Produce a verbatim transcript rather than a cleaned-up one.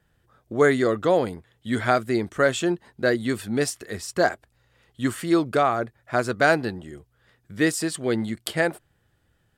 where you're going, you have the impression that you've missed a step. You feel God has abandoned you. This is when you can't